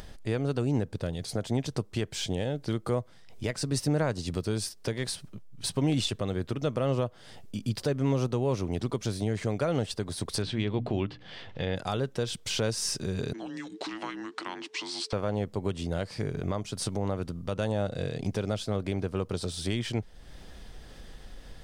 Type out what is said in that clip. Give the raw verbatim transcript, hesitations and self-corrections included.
Ja bym zadał inne pytanie, to znaczy nie czy to pieprznie, tylko jak sobie z tym radzić, bo to jest, tak jak wspomnieliście panowie, trudna branża i, i tutaj bym może dołożył, nie tylko przez nieosiągalność tego sukcesu i jego kult, ale też przez... No nie ukrywajmy, crunch, przez zostawanie po godzinach. Mam przed sobą nawet badania International Game Developers Association,